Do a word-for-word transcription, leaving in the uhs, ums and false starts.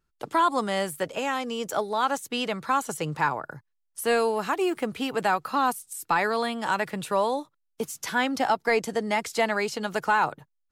The problem is that A I needs a lot of speed and processing power. So how do you compete without costs spiraling out of control? It's time to upgrade to the next generation of the cloud.